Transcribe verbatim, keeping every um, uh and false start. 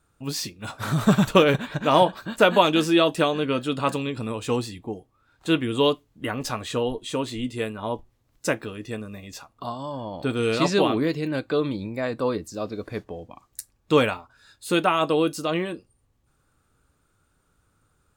不行了，对，然后再不然就是要挑那个，就是他中间可能有休息过，就是比如说两场休休息一天，然后再隔一天的那一场。哦，对对对，其实五月天的歌迷应该都也知道这个配播吧？对啦，所以大家都会知道，因为